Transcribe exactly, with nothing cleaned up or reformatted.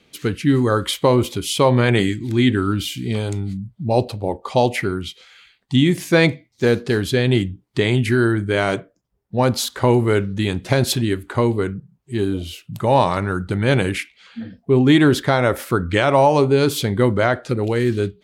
but you are exposed to so many leaders in multiple cultures. Do you think that there's any danger that once COVID, the intensity of COVID is gone or diminished, will leaders kind of forget all of this and go back to the way that